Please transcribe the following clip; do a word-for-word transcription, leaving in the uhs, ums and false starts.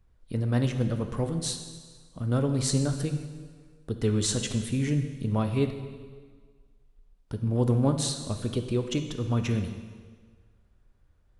In the management of a province, I not only see nothing, but there is such confusion in my head. But more than once I forget the object of my journey.